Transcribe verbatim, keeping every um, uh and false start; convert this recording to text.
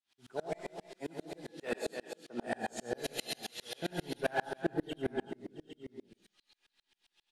going into the desert, the man said, turning back to his religious duties.